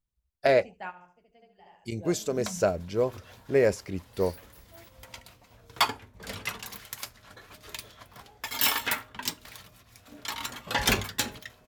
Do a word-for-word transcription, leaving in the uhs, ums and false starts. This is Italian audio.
E in questo messaggio lei ha scritto: